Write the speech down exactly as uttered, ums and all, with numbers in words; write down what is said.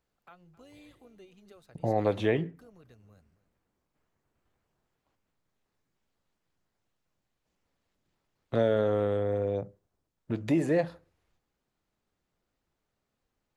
आं बै उन्दै हिन्जावसानि On a सायाव J. गोमोदोंमोन। Euh, le désert.